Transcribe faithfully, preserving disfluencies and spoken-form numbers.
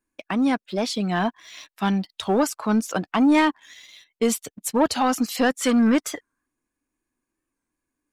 Anja Plechinger von Trostkunst. Und Anja ist zweitausendvierzehn mit